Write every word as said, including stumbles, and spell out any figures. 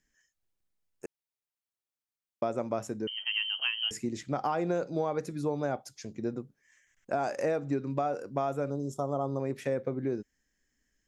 Bazen bahsediyorum eski ilişkimde. Aynı muhabbeti biz onunla yaptık çünkü dedim. Ya, ev diyordum ba- bazen hani insanlar anlamayıp şey yapabiliyor dedim.